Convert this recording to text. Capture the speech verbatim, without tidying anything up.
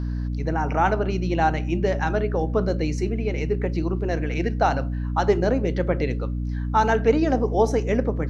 இதனால் ராணுவ ரீதியிலான இந்த அமெரிக்க ஒப்பந்தத்தை சிவிலியன் எதிர்க்கட்சி உறுப்பினர்கள் எதிர்த்தாலும் அது நிறைவேற்றப்பட்டிருக்கும். ஆனால் பெரிய அளவு ஓசை எழுப்பப்பட்டு